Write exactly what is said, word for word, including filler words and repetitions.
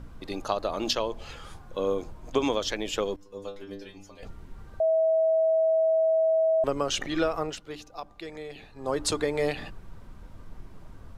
den Kader anschaue, äh, würden wir wahrscheinlich schon was mitreden von dem. Wenn man Spieler anspricht, Abgänge, Neuzugänge,